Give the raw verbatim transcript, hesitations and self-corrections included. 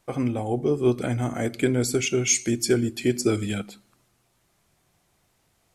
Laube wird eine eidgenössische Spezialität serviert.